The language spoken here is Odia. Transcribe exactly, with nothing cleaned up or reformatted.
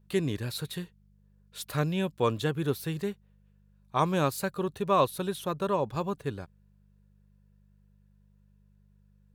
ଟିକେ ନିରାଶ ଯେ ସ୍ଥାନୀୟ ପଞ୍ଜାବୀ ରୋଷେଇରେ ଆମେ ଆଶା କରୁଥିବା ଅସଲି ସ୍ୱାଦର ଅଭାବ ଥିଲା।